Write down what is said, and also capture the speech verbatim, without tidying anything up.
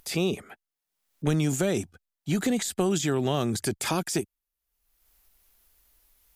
team. When you vape, you can expose your lungs to toxic